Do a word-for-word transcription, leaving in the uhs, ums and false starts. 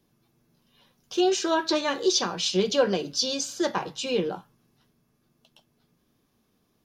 听说这样一小时就累积四百句了。